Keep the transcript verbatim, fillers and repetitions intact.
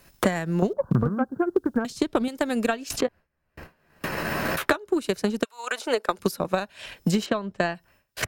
temu, bo dwa tysiące piętnaście, pamiętam jak graliście w kampusie, w sensie to były urodziny kampusowe, dziesiąte